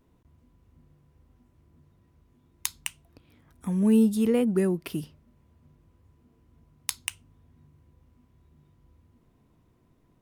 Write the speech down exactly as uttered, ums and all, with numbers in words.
Àwọn igi lẹ́gbẹ̀ẹ́ òkè.